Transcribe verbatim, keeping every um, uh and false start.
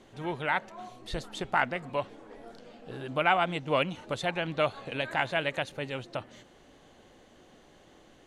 dwóch lat przez przypadek, bo bolała mnie dłoń. Poszedłem do lekarza, lekarz powiedział, że to